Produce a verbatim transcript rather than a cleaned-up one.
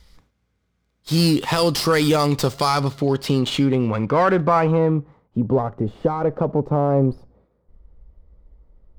He held Trae Young to five of fourteen shooting when guarded by him. He blocked his shot a couple times.